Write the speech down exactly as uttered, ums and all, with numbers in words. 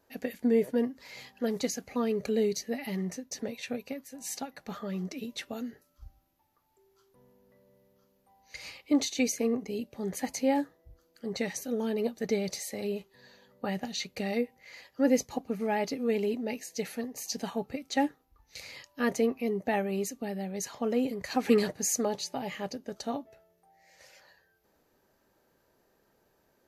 a bit of movement, and I'm just applying glue to the end to make sure it gets stuck behind each one. Introducing the poinsettia and just lining up the deer to see where that should go. And with this pop of red, it really makes a difference to the whole picture. Adding in berries where there is holly and covering up a smudge that I had at the top.